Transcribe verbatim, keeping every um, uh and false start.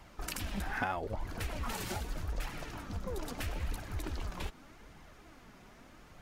Ow.